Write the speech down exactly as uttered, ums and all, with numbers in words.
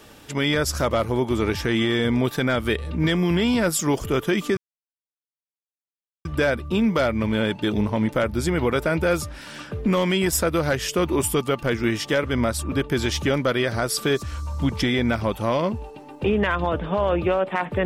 مجموعی از خبرها و گزارش‌های متنوع. نمونه‌ای از رخدادهایی که در این برنامه به اونها میپردازیم عبارتند از نامه صد و هشتاد استاد و پژوهشگر به مسعود پزشکیان برای حذف بودجه نهادها. این نهادها یا تحت